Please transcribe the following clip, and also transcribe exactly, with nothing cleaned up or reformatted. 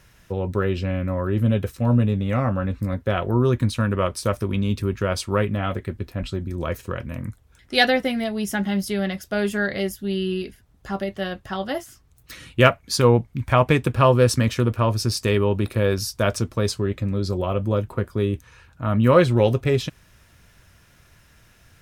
abrasion or even a deformity in the arm or anything like that. We're really concerned about stuff that we need to address right now that could potentially be life-threatening. The other thing that we sometimes do in exposure is we palpate the pelvis. Yep. So you palpate the pelvis, make sure the pelvis is stable, because that's a place where you can lose a lot of blood quickly. Um, you always roll the patient.